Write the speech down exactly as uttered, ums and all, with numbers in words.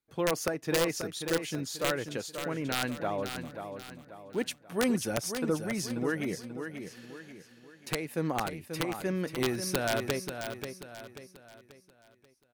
Pluralsight today, Pluralsight subscriptions today, start at just twenty-nine dollars a month, which brings which us brings to the us reason to we're, the here. Reason we're here. Tatham Adi. Tatham is uh, ba-